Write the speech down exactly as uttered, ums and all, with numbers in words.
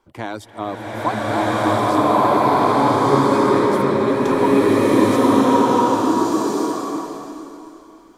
Cast of Fight Back.